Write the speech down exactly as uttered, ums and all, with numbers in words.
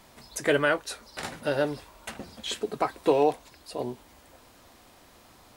to get them out. Um, just put the back door, it's on